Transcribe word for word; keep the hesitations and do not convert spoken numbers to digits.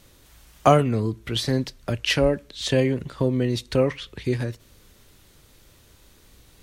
Arnold presented a chart showing how many stars he had.